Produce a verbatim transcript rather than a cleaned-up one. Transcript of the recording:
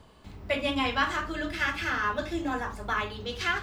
เป็นยังไงบ้างคะคุณลูกค้าขาเมื่อคืนนอนหลับสบายดีไหมคะ